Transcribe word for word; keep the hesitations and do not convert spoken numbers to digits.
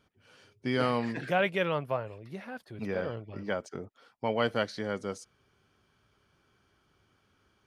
The um, you got to get it on vinyl. You have to. It's better Yeah, on you vinyl. got to. My wife actually has that